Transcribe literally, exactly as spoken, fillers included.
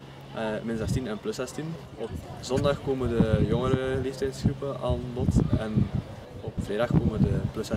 uh, min zestien en plus zestien. Op zondag komen de jongere leeftijdsgroepen aan bod en op vrijdag komen de plus